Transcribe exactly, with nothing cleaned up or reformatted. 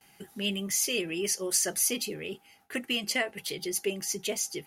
meaning series or subsidiary, could be interpreted as being suggestive